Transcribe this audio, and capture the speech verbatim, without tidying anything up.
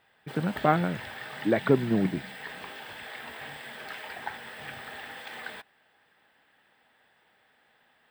Justement par la communauté.